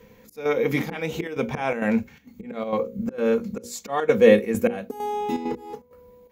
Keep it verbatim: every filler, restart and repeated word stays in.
So if you kind of hear the pattern, you know, the, the start of it is that